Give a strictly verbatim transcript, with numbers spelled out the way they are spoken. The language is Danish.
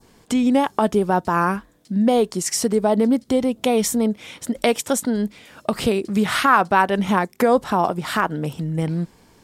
Dina, og det var bare magisk. Så det var nemlig det, det gav sådan en sådan ekstra sådan, okay, vi har bare den her girl power, og vi har den med hinanden.